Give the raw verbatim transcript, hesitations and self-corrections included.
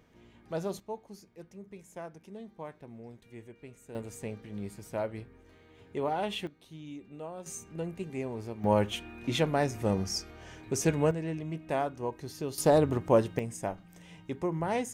Mas aos poucos eu tenho pensado que não importa muito viver pensando sempre nisso, sabe? Eu acho que nós não entendemos a morte e jamais vamos. O ser humano ele é limitado ao que o seu cérebro pode pensar. E por mais